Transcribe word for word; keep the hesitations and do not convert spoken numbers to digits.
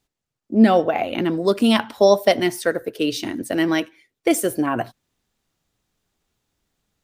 no way. And I'm looking at pole fitness certifications and I'm like, this is not a